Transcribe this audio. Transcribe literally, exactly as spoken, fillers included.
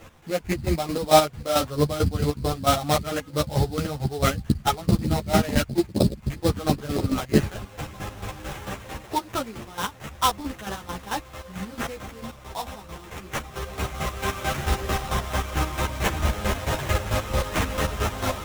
কিবা কৃত্ৰিম বান্ধ বা কিবা জলবায়ু পৰিৱৰ্তন বা আমাৰ কাৰণে কিবা অভাৱনীয় হ'ব পাৰে আগন্তুক দিনৰ কাৰণে ইয়াত খুব বিপদজনক যেন লাগি আছে। আবুল কালাম আজাদ, নিউজ এইটিন অসম।